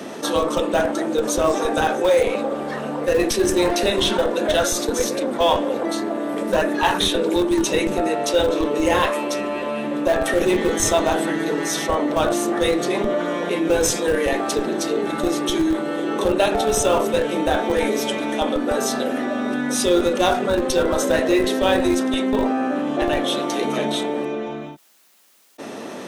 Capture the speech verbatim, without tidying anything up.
who are conducting themselves in that way, that it is the intention of the Justice Department that action will be taken in terms of the act that prohibits South Africans from participating in mercenary activity, because to conduct yourself in that way is to become a mercenary. So the government uh, must identify these people and actually take action.